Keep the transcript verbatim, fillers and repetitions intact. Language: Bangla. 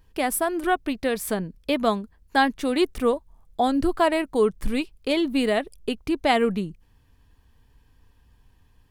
ক্যাসান্দ্রা পিটারসন এবং তাঁর চরিত্র অন্ধকারের কর্ত্রী এলভিরার একটি প্যারোডি।